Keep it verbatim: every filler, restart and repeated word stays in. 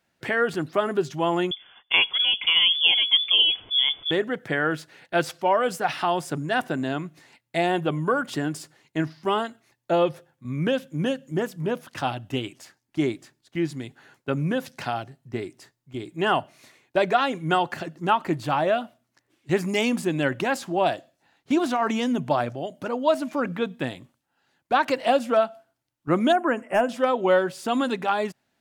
repairs in front of his dwelling, made repairs as far as the house of Nethanim, and the merchants in front of Mif, Mif, Mif, Mifkad gate, gate, excuse me, the Mifkad gate, gate. Now, that guy, Malch- Malchijah, his name's in there. Guess what? He was already in the Bible, but it wasn't for a good thing. Back at Ezra, remember in Ezra where some of the guys